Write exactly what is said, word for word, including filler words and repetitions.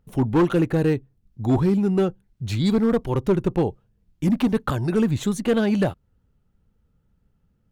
Football കളിക്കാരെ ഗുഹയിൽ നിന്ന് ജീവനോടെ പുറത്തെടുത്തപ്പോ എനിക്ക് എന്റെ കണ്ണുകളെ വിശ്വസിക്കാനായില്ല.